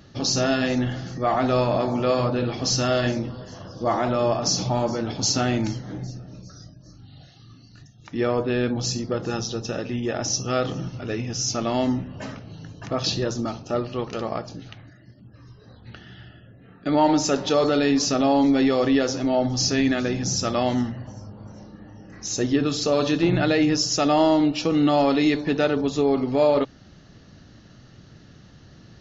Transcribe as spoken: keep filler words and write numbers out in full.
الحسين وعلى أولاد الحسين وعلى أصحاب الحسين. یاد مصیبت حضرت علی اصغر علیه السلام بخشی از مقتل رو قرائت می‌کنم. امام سجاد علیه السلام و یاری از امام حسین علیه السلام. سید الساجدین علیه السلام چون ناله پدر بزرگوار